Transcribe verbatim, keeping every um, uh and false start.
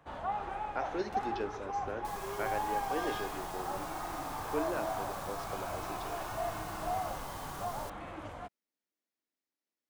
افرادی که دو جنس هستند، اقلیت‌های نژادی قومی، کل افراد خاص و محض جنس